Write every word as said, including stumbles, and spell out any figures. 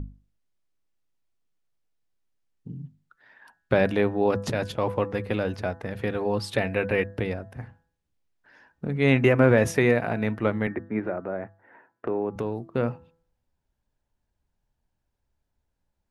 हम्म, पहले वो अच्छा अच्छा ऑफर देके ललचाते हैं, फिर वो स्टैंडर्ड रेट पे ही आते हैं। क्योंकि इंडिया में वैसे ही अनएम्प्लॉयमेंट इतनी ज़्यादा है, तो तो